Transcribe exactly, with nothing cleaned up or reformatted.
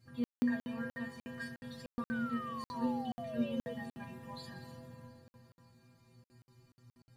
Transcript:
y el calor casi exclusivamente del sol, incluyendo las mariposas.